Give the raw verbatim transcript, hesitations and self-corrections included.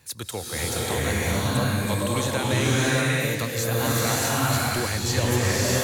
Betrokken heet dat dan. Wat, wat bedoelen ze daarmee? Dan is de aanvraag door hen zelf.